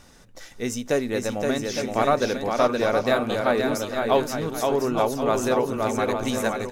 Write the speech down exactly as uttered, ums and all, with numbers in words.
Ezitările de moment și paradele portarului arădeanului Hairus au ținut scorul la unu la zero în prima repriză.